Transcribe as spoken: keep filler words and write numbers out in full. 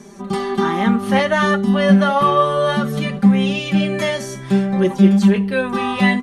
I am fed up with all of your greediness, with your trickery and